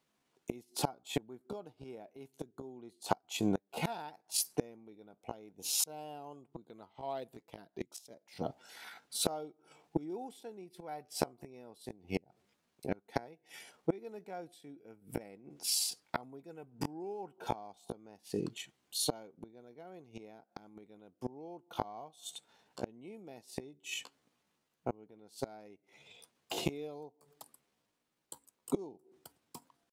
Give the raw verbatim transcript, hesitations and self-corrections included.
is touching, we've got here, if the ghoul is touching the cat, then we're going to play the sound, we're going to hide the cat, et cetera. So we also need to add something else in here. Okay, we're going to go to events and we're going to broadcast a message. So we're going to go in here and we're going to broadcast a new message, and we're going to say kill ghoul.